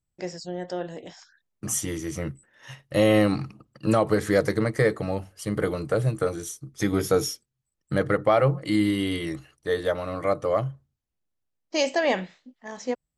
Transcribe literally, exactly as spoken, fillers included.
que se sueña todos los días. Sí, sí, sí. Em, no, pues fíjate que me quedé como sin preguntas, entonces, si gustas, me preparo y te llamo en un rato, ¿va? Sí, está bien. Así